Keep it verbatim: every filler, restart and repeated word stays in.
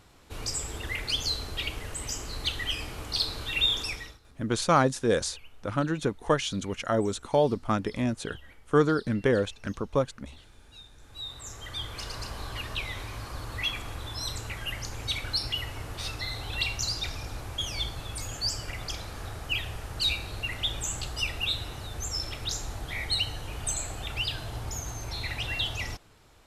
And besides this, the hundreds of questions which I was called upon to answer further embarrassed and perplexed me.